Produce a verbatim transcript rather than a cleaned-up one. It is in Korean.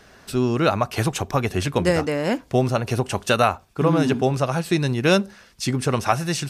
를 아마 계속 접하게 되실 겁니다. 네네. 보험사는 계속 적자다. 그러면 음. 이제 보험사가 할 수 있는 일은 지금처럼 사 세대